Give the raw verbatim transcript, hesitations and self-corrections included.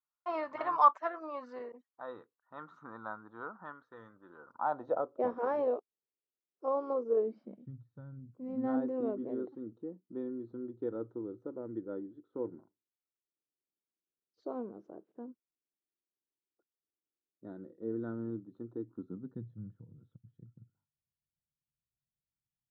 Hayır derim, Ben atarım yüzüğü. hayır, hem sinirlendiriyorum hem sevindiriyorum. Ayrıca atma. Ya hayır. Olmaz öyle şey. Çünkü sen gayet iyi Sinirlendirme beni. biliyorsun ki benim yüzüm bir kere atılırsa ben bir daha yüzük sormam. Sorma zaten. Yani evlenmemiz için tek fırsatı kaçırmış oluyorsun bir şekilde.